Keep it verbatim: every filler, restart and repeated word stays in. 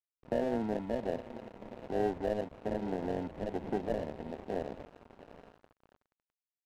Following the medal, there is an experiment in how to survive in the forest.